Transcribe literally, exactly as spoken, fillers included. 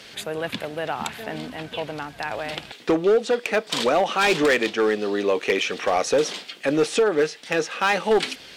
Actually lift the lid off and, and pull them out that way. The wolves are kept well hydrated during the relocation process, and the service has high hopes